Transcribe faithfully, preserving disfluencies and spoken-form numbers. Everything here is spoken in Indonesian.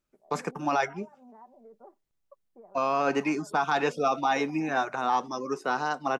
Pas ketemu lagi, gitu. Oh, jadi usaha dia selama ini ya udah lama berusaha malah